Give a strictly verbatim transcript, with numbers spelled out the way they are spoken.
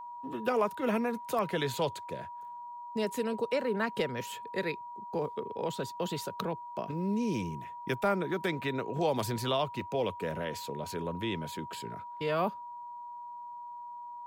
jalat, kyllähän ne nyt saakeli sotkee. Niin, että siinä on eri näkemys eri osissa kroppaa. Niin. Ja tämän jotenkin huomasin sillä Aki Polkee reissulla silloin viime syksynä. Joo.